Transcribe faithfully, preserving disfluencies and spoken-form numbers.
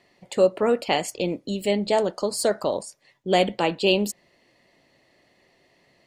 to a protest in evangelical circles, led by James